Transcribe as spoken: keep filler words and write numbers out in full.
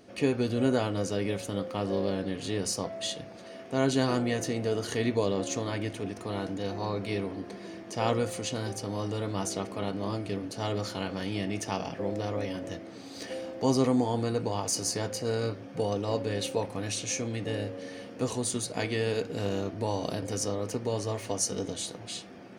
که بدون در نظر گرفتن غذا و انرژی حساب میشه. درجه اهمیت این داده خیلی بالاست، چون اگه تولید کننده ها گرون تر بفروشن احتمال داره مصرف کننده ها هم گرون تر بخرن و این یعنی تورم در آینده. بازار معامله با حساسیت بالا بهش واکنش نشون میده، به خصوص اگه با انتظارات بازار فاصله داشته باشه.